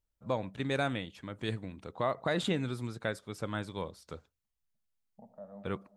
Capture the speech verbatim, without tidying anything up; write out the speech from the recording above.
Bom, primeiramente, uma pergunta. Qua- quais gêneros musicais que você mais gosta? Pô, cara, Pra eu- eu